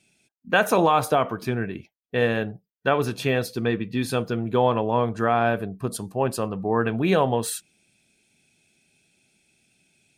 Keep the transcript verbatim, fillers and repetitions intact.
that's a lost opportunity. And that was a chance to maybe do something, go on a long drive and put some points on the board. And we almost